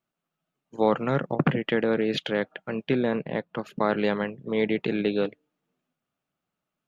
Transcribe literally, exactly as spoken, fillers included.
Warner operated a racetrack until an Act of Parliament made it illegal.